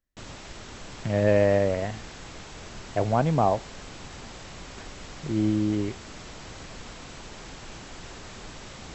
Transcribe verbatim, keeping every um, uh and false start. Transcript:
É, é um animal. E